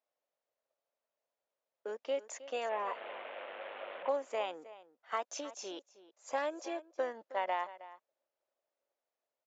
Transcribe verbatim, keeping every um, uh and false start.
受付は午前はちじさんじゅっぷんから